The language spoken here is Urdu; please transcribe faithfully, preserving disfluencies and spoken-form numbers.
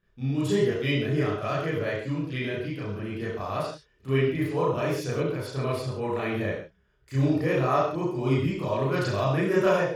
مجھے یقین نہیں آتا کہ ویکیوم کلینر کی کمپنی کے پاس twenty four by seven customer support line ہے، کیونکہ رات کو کوئی بھی کالوں کا جواب نہیں دیتا ہے۔